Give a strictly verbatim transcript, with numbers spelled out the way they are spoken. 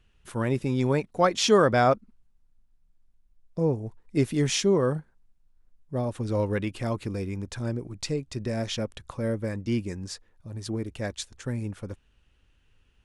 For anything you ain't quite sure about." "Oh, if you're sure." Ralph was already calculating the time it would take to dash up to Claire Van Degen's on his way to catch the train for the